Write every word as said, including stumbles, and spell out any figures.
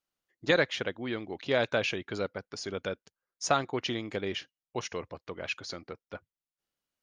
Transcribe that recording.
Gyereksereg ujjongó kiáltásai közepette született, szánkó csilingelés, ostorpattogás köszöntötte.